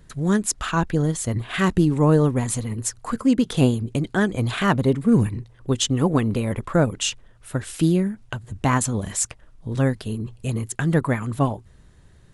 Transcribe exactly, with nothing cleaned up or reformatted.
The once populous and happy royal residence quickly became an uninhabited ruin, which no one dared approach, for fear of the basilisk lurking in its underground vault.